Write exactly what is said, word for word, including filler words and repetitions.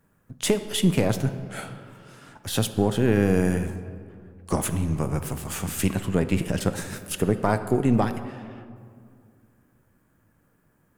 Tæv sin kæreste. Og så spurgte øh, Goffen hende, hvor, hvor, hvor, hvor finder du dig i det? Altså, skal du ikke bare gå din vej?